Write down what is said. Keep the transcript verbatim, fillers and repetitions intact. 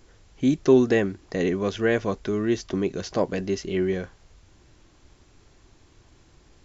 he told them that IT was rare for tourists to make A stop at this area